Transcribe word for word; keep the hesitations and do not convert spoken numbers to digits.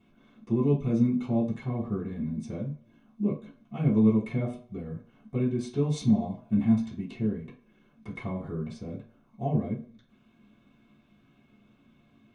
The little peasant called the cowherd in and said, "Look, I have a little calf there, but it is still small and has to be carried." The cowherd said, "All right."